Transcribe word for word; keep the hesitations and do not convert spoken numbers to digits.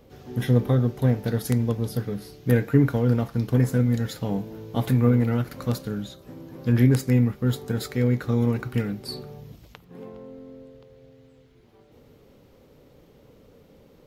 which is a part of the plant that are seen above the surface. They are cream-colored and often twenty centimeters tall, often growing in erect clusters. Their genus name refers to their scaly, collar-like appearance.